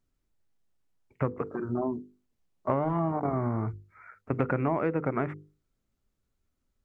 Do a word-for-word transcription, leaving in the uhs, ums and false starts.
طب ده كان نوع. اه. طب ده كان نوع ايه؟ ده كان ايفون.